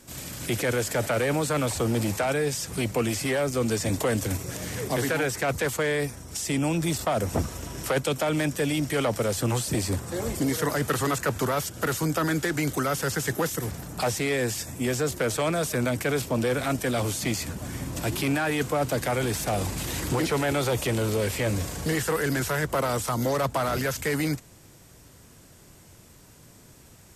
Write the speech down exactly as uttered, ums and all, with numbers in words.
Y que rescataremos a nuestros militares y policías donde se encuentren. Este rescate fue sin un disparo. Fue totalmente limpio la Operación Justicia. Ministro, hay personas capturadas presuntamente vinculadas a ese secuestro. Así es, y esas personas tendrán que responder ante la justicia. Aquí nadie puede atacar al Estado, mucho menos a quienes lo defienden. Ministro, el mensaje para Zamora, para alias Kevin.